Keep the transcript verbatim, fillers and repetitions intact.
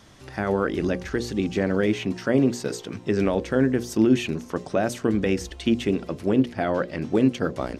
Power Electricity Generation Training System is an alternative solution for classroom-based teaching of wind power and wind turbines